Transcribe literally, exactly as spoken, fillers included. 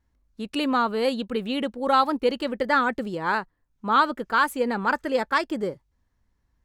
இட்லி மாவு இப்படி வீடு பூராவும் தெறிக்க விட்டுதான் ஆட்டுவியா? மாவுக்கு காசு என்ன மரத்துலயா காய்க்குது?